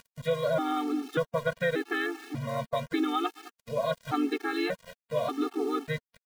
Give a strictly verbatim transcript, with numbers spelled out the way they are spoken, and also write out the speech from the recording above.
जो जो पकड़ते रहते हैं पंपिंग वाला, वो आज हम दिखा लिए। तो आप लोग को वो देख